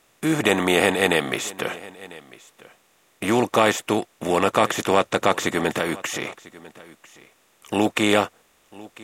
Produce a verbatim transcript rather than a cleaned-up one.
Yhden miehen enemmistö. Julkaistu vuonna kaksituhattakaksikymmentäyksi. Lukija